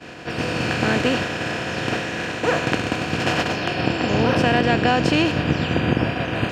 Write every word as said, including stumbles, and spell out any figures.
हाँ बहुत सारा जगह अच्छी।